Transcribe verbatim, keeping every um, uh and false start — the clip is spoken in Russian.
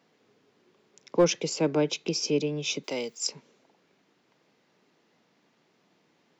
кошки собачки серия не считается